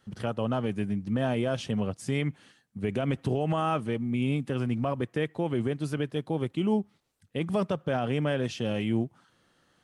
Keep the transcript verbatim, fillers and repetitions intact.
בתחילת העונה, וזה נדמה היה שהם רצים, וגם את רומא, ומאינטר זה נגמר בטקו, ואיבנטוס זה בטקו, וכאילו, אין כבר את הפערים האלה שהיו,